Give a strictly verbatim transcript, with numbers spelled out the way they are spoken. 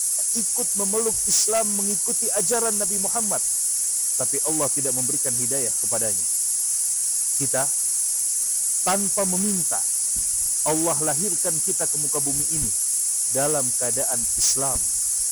ikut memeluk Islam, mengikuti ajaran Nabi Muhammad, tapi Allah tidak memberikan hidayah kepadanya. Kita tanpa meminta, Allah lahirkan kita ke muka bumi ini dalam keadaan Islam,